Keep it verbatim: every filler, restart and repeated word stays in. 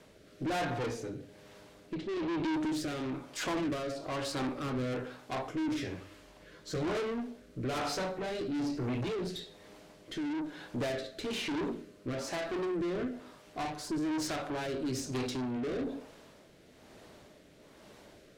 blood vessel. It may be due to some thrombus or some other occlusion. So when blood supply is reduced to that tissue, what's happening there? Oxygen supply is getting low,